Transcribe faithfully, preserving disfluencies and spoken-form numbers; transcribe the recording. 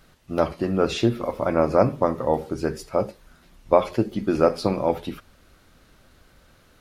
Nachdem das Schiff auf einer Sandbank aufgesetzt hat, wartet die Besatzung auf die